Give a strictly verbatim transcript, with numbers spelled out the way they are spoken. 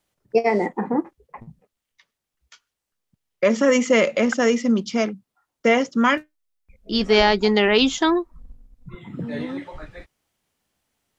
Diana, ajá. Esa dice, esa dice Michelle. Test mark. Idea generation.